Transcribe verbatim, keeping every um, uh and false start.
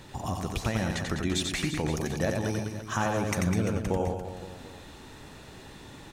of the plan to produce people with a deadly, highly communicable